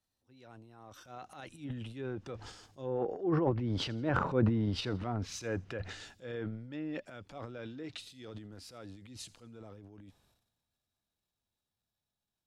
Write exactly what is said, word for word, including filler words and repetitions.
iranien a eu lieu aujourd'hui, mercredi vingt-sept mai, par la lecture du message du guide suprême de la Révolution.